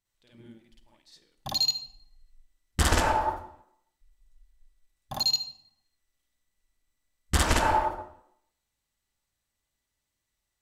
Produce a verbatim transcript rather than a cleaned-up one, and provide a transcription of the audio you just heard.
Then moving into point two.